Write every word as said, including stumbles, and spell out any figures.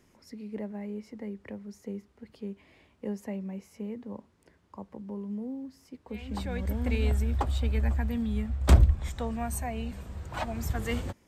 consegui gravar esse daí pra vocês, porque eu saí mais cedo, ó. Copo, bolo, mousse, coxinha. Gente, oito e treze, cheguei da academia. Estou no açaí. Vamos fazer